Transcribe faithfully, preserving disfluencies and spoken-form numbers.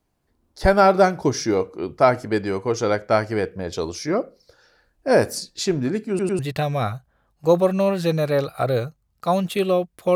kenardan koşuyor, takip ediyor, koşarak takip etmeye çalışıyor. Evet, şimdilik yüz... Jitama, Governor General आरो Council of